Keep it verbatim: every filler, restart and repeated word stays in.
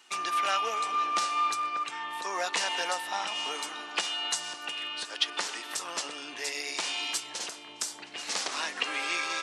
In the flower for a couple of hours, such a beautiful day. I dream.